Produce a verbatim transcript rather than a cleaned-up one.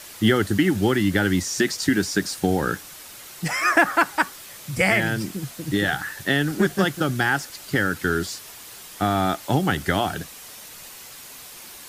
Yo, to be Woody, you got to be six two to six four. Dang. And, yeah. And with, like, the masked characters, uh, oh, my God.